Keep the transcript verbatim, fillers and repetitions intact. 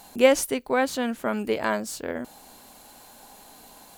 Guess the question from the answer.